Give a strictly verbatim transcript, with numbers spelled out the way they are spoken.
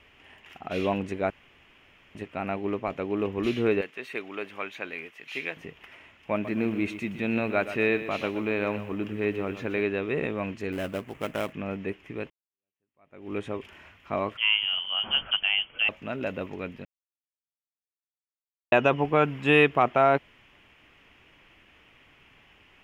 এবং যে গাছ যে কানাগুলো পাতাগুলো হলুদ হয়ে যাচ্ছে সেগুলো ঝলসা লেগেছে। ঠিক আছে, কন্টিনিউ বৃষ্টির জন্য গাছের পাতাগুলো এরকম হলুদ হয়ে ঝলসা লেগে যাবে এবং যে লেদা পোকাটা আপনারা দেখতে পাচ্ছেন পাতাগুলো সব খাওয়া আপনার লেদা পোকার জন্য। লেদা পোকার যে পাতা